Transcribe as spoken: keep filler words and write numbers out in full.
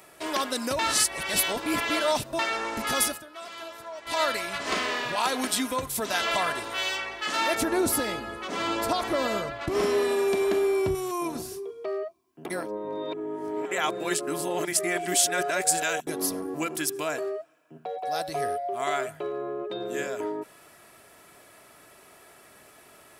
on the nose, because if they're not going to throw a party, why would you vote for that party? Introducing Tucker Booth. Here. Yeah, boys, new little honey stand, do shit next is that. Good, sir. Whipped his butt. Glad to hear it. All right. Yeah.